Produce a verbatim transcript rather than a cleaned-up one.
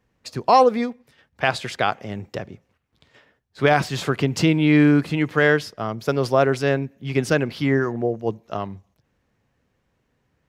To all of you, Pastor Scott and Debbie. So we ask just for continue, continue prayers. Um, send those letters in. You can send them here, and we'll, we'll um,